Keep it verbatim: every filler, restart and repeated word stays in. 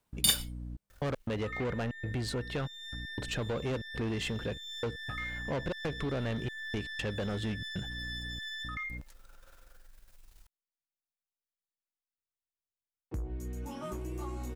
Arany megye kormány megbízottja, Csaba érdeklődésünkre közölte, a prefektúra nem illetékes ebben az ügyben.